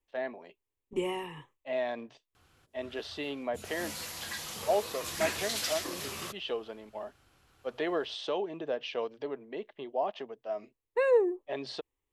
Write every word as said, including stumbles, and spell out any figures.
family. Yeah. And and just seeing my parents also, my parents aren't into T V shows anymore, but they were so into that show that they would make me watch it with them. And so